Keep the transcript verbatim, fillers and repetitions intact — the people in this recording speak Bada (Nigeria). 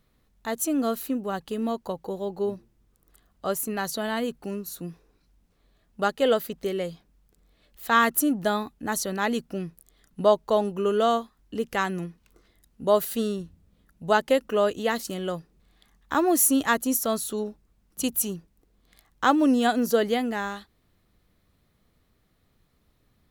Ati ngofin bwake moko korogo osi national ikun su bwake lofitele fati dan national ikun bokonglo likanu bofin bwake klo iyafielo amusi ati sonsu titi amunia nzolienga